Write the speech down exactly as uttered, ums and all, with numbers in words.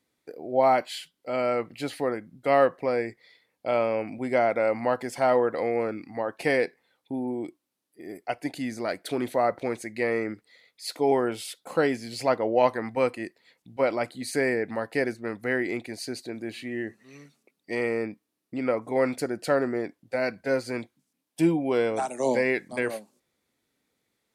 watch uh, just for the guard play. Um, we got uh, Marcus Howard on Marquette, who I think he's like twenty-five points a game, scores crazy, just like a walking bucket. But like you said, Marquette has been very inconsistent this year. Mm-hmm. And, you know, going to the tournament, that doesn't do well. Not at all. They, Not they're, at all.